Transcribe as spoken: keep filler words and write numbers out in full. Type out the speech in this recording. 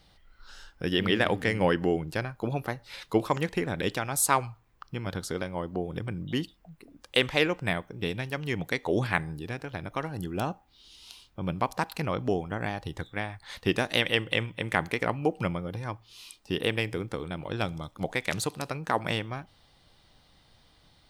Vậy em nghĩ là ok, ngồi buồn cho nó, cũng không phải, cũng không nhất thiết là để cho nó xong, nhưng mà thực sự là ngồi buồn để mình biết. Em thấy lúc nào cũng vậy, nó giống như một cái củ hành vậy đó, tức là nó có rất là nhiều lớp, và mình bóc tách cái nỗi buồn đó ra thì thực ra thì đó, em em em em cầm cái đống bút này mọi người thấy không, thì em đang tưởng tượng là mỗi lần mà một cái cảm xúc nó tấn công em á,